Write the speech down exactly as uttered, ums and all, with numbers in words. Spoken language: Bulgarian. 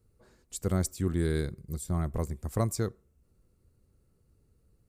четиринадесети юли е националният празник на Франция.